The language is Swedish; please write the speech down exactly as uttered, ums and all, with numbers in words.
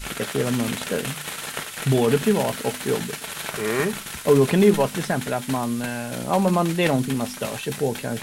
negativa mönster. Både privat och jobbigt. Mm. Och då kan det ju vara till exempel att man, ja, men man, det är någonting man stör sig på kanske.